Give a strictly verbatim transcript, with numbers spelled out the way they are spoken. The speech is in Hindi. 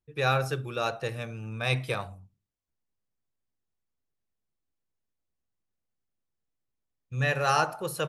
प्यार से बुलाते हैं, मैं क्या हूँ? मैं रात को सब